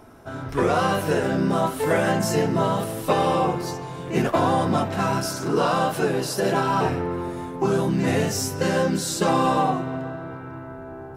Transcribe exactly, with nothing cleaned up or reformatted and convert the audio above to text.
Brother, my friends and my foes, and all my past lovers that I will miss them so.